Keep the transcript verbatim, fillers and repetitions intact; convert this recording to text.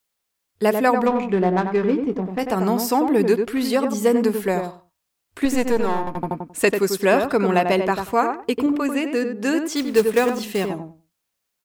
La fleur blanche de la marguerite est en fait un ensemble de plusieurs dizaines de fleurs. Plus étonnant, cette fausse fleur, comme on l'appelle parfois, est composée de deux types de fleurs différents.